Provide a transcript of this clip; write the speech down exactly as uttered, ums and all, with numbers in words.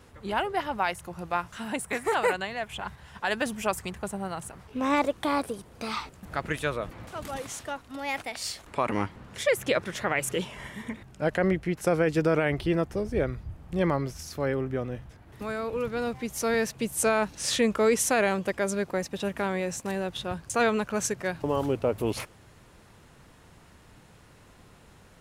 Ja lubię hawajską chyba. Hawajska jest dobra, najlepsza. Ale bez brzoskwin, tylko z ananasem. Margarita. Capricciosa. Hawajska. Moja też. Parma. Wszystkie oprócz hawajskiej. Jaka mi pizza wejdzie do ręki, no to zjem. Nie mam swojej ulubionej. Moją ulubioną pizzą jest pizza z szynką i z serem, taka zwykła, z pieczarkami, jest najlepsza. Stawiam na klasykę. Mamy taką